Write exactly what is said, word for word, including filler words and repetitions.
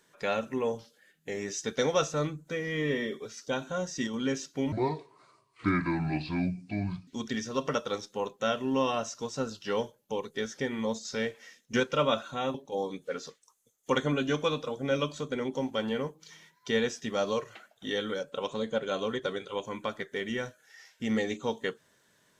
Carlos, este, tengo bastante pues, cajas y una espuma, pero los he utu- utilizado para transportar las cosas yo, porque es que no sé, yo he trabajado con personas, por ejemplo, yo cuando trabajé en el Oxxo tenía un compañero que era estibador y él eh, trabajó de cargador y también trabajó en paquetería y me dijo que